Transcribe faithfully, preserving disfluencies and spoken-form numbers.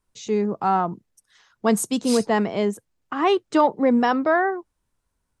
issue um, when speaking with them is I don't remember